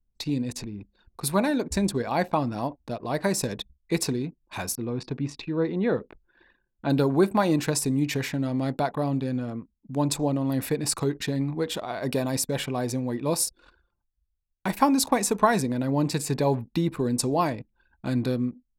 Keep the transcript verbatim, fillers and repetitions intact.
tea in Italy. Because when I looked into it, I found out that, like I said, Italy has the lowest obesity rate in Europe. And uh, with my interest in nutrition and my background in um, one-to-one online fitness coaching, which, I, again, I specialize in weight loss, I found this quite surprising, and I wanted to delve deeper into why. And um,